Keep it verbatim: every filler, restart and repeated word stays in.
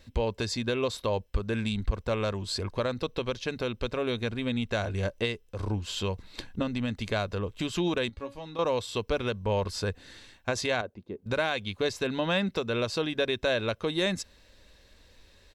ipotesi dello stop dell'import alla Russia. Il quarantotto per cento del petrolio che arriva in Italia è russo, non dimenticatelo. Chiusura in profondo rosso per le borse asiatiche. Draghi, questo è il momento della solidarietà e l'accoglienza.